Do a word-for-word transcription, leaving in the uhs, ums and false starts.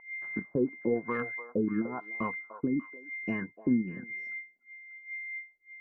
to take over a lot of plates and pans.